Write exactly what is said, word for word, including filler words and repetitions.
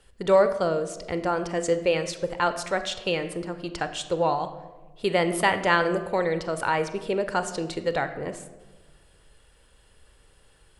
The door closed, and Dantes advanced with outstretched hands until he touched the wall. He then sat down in the corner until his eyes became accustomed to the darkness.